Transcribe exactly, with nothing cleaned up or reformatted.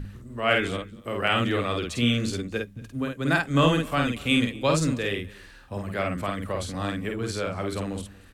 riders around you on other teams, and that when, when that moment finally came, it wasn't a, oh my God, I'm finally crossing the line. It was, a, I was almost